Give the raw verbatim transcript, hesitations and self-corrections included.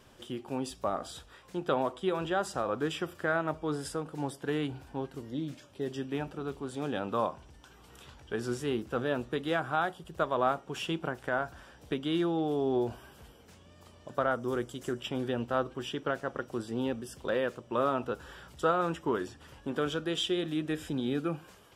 aqui com espaço. Então, aqui onde é a sala, deixa eu ficar na posição que eu mostrei no outro vídeo, que é de dentro da cozinha olhando, ó. Visualizei, tá vendo? Peguei a rack que tava lá, puxei pra cá, peguei o... o aparador aqui que eu tinha inventado, puxei pra cá pra cozinha, bicicleta, planta, um monte de coisa. Então já deixei ali definido.